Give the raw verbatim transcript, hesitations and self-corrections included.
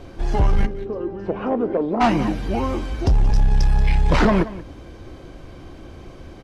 So how does a lion become